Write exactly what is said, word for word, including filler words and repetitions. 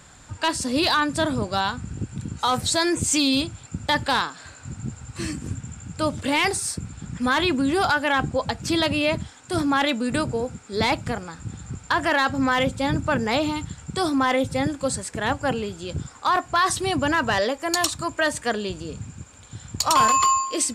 का सही आंसर होगा ऑप्शन सी टका। तो फ्रेंड्स, हमारी वीडियो अगर आपको अच्छी लगी है तो हमारे वीडियो को लाइक करना। अगर आप हमारे चैनल पर नए हैं तो हमारे चैनल को सब्सक्राइब कर लीजिए और पास में बना बेल आइकन है उसको प्रेस कर लीजिए। और इस